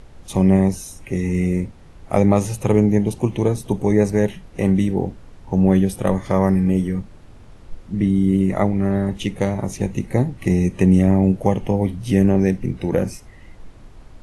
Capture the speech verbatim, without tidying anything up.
zonas que, además de estar vendiendo esculturas, tú podías ver en vivo cómo ellos trabajaban en ello. Vi a una chica asiática que tenía un cuarto lleno de pinturas